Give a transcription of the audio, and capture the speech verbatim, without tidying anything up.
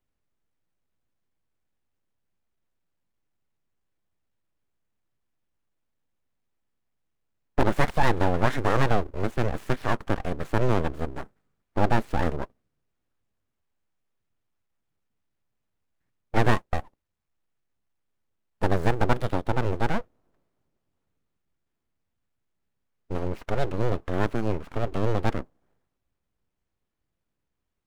بس أدفع لو واحد أنا لو مثلا الصح أكتر هيبقى سمنة ولا بزبدة؟ هو ده السؤال بقى. يا ده طب الزبدة برضه تعتبر مضرة؟ ما هو المشكلة الدهون، القناة دي المشكلة الدهون مضرة.